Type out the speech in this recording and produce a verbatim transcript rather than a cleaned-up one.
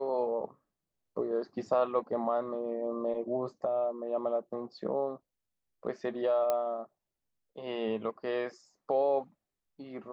pues quizás lo que más me, me gusta, me llama la atención, pues sería eh, lo que es pop y